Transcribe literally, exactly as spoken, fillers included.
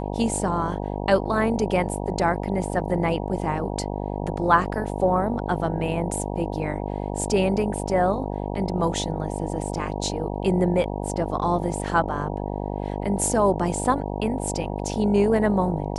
he saw, outlined against the darkness of the night without, the blacker form of a man's figure, standing still and motionless as a statue in the midst of all this hubbub. And so, by some instinct, he knew in a moment